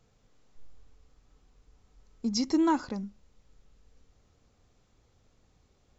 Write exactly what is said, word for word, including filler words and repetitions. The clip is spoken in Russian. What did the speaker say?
иди ты нахрен